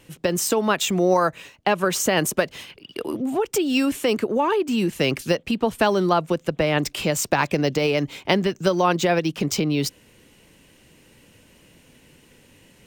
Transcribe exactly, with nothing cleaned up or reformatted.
been so much more ever since. But what do you think, why do you think that people fell in love with the band Kiss back in the day and, and the, the longevity continues?